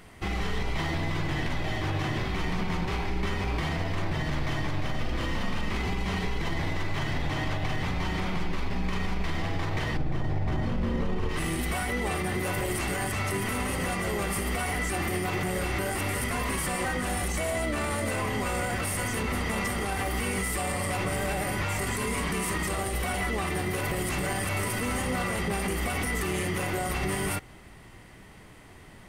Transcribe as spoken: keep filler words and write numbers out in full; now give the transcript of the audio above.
Feeling like ninety-five, see in the darkness.